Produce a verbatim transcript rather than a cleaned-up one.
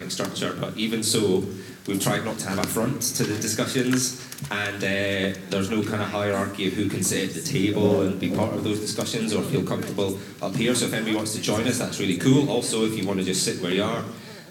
structure, but even so, we've tried not to have a front to the discussions, and uh, there's no kind of hierarchy of who can sit at the table and be part of those discussions or feel comfortable up here. So if anybody wants to join us, that's really cool. Also, if you want to just sit where you are,